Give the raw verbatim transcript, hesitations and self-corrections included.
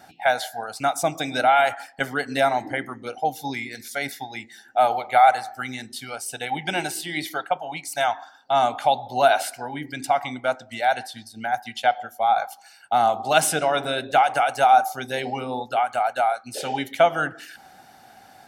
has for us. Not something that I have written down on paper, but hopefully and faithfully uh, what God is bringing to us today. We've been in a series for a couple weeks now uh, called Blessed, where we've been talking about the Beatitudes in Matthew chapter five. Uh, Blessed are the dot, dot, dot, for they will dot, dot, dot. And so we've covered